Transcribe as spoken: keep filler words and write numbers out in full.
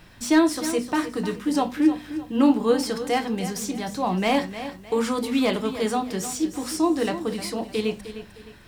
sur ces parcs de plus en plus nombreux sur terre mais aussi bientôt en mer. Aujourd'hui, elles représentent six pour cent de la production électrique.